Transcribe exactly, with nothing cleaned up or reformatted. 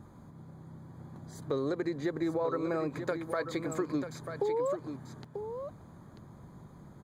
Splibbity jibbity watermelon, Kentucky Fried Chicken, Fruit Loops. Chicken Fruit Loops.